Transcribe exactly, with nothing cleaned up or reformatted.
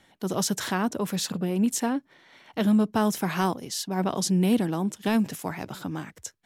dat als het gaat over Srebrenica er een bepaald verhaal is waar we als Nederland ruimte voor hebben gemaakt.